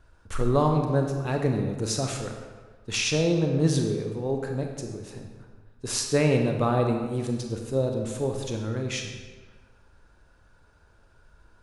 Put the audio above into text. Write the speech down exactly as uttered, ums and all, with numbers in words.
prolonged mental agony of the sufferer, the shame and misery of all connected with him, the stain abiding even to the third and fourth generation.